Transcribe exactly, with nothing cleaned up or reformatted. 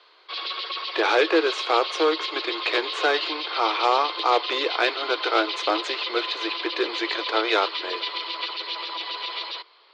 Der Halter des Fahrzeugs mit dem Kennzeichen H H A B hundertdreiundzwanzig möchte sich bitte im Sekretariat melden.